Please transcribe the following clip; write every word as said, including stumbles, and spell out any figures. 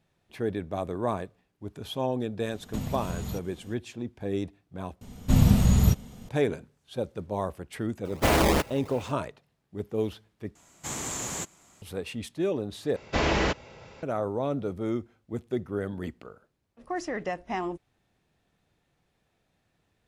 traded by the right with the song and dance compliance of its richly paid mouth. Palin set the bar for truth at about ankle height with those that she still insists at our rendezvous with the Grim Reaper. Of course, there are death panels.